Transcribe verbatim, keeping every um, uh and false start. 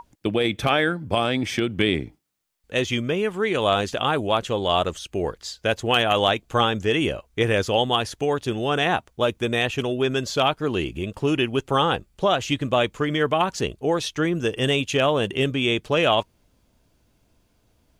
The way tire buying should be. As you may have realized, I watch a lot of sports. That's why I like Prime Video. It has all my sports in one app, like the National Women's Soccer League, included with Prime. Plus, you can buy Premier Boxing or stream the N H L and N B A playoffs.